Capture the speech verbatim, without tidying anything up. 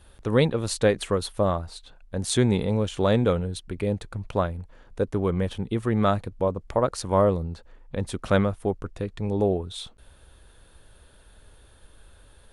The rent of estates rose fast, and soon the English landowners began to complain that they were met in every market by the products of Ireland, and to clamour for protecting laws.